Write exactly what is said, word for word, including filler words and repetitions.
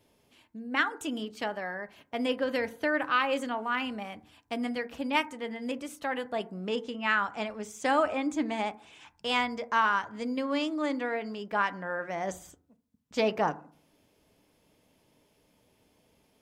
mounting each other, and they go, their third eye is in alignment, and then they're connected, and then they just started like making out, and it was so intimate. And uh, the New Englander in me got nervous. Jacob.